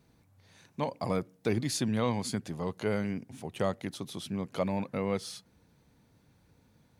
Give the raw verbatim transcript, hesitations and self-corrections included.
No, ale tehdy si měl vlastně ty velké foťáky, co, co jsi měl Canon E O S